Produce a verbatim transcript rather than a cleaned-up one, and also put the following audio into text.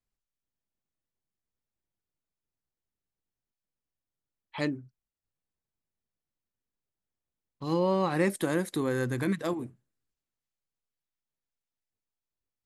حلو. اه، عرفته عرفته، ده, ده جامد قوي.